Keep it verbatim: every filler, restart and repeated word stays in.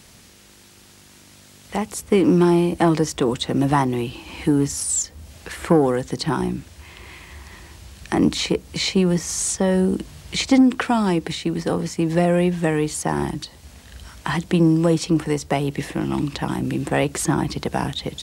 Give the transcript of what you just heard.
That's the, my eldest daughter, Mavanui, who was four at the time. And she, she was so... She didn't cry, but she was obviously very, very sad. I had been waiting for this baby for a long time, been very excited about it.